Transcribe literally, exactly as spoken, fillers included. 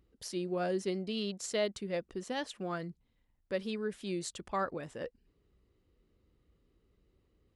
Topsy was indeed said to have possessed one, but he refused to part with it.